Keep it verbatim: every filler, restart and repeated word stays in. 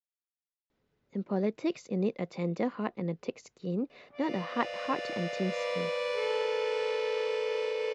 In politics, you need a tender heart and a thick skin, not a hard heart and thin skin.